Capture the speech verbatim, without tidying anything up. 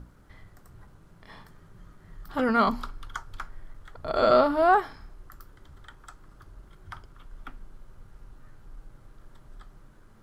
I don't know. Uh-huh.